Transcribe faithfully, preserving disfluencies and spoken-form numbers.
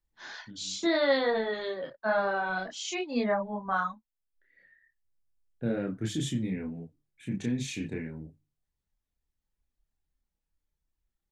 嗯哼。是呃虚拟人物吗？呃，不是虚拟人物，是真实的人物。